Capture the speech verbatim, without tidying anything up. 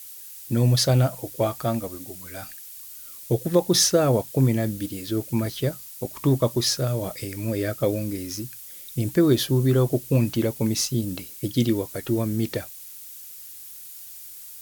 n'omusana okwaka nga bwe gugola. Okuva ku ssaawa kkumi na bbiri ez'okumakya okutuuka ku ssaawa emu ey'akawungeezi, empewo esuubira okukuntira ku misinde egiri wakati wa mita